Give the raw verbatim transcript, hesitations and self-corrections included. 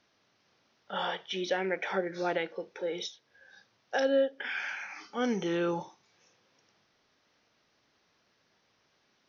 Uh, geez, I'm retarded. Why'd I click paste? Edit. Undo.